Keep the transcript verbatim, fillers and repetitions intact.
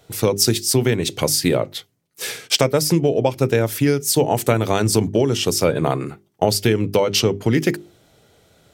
vierzig zu wenig passiert. Stattdessen beobachtet er viel zu oft ein rein symbolisches Erinnern, aus dem deutsche Politik